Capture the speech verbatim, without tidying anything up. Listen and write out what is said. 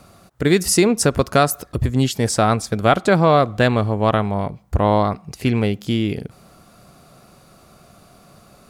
Привіт всім, це подкаст «Опівнічний сеанс» від Vertigo, де ми говоримо про фільми, які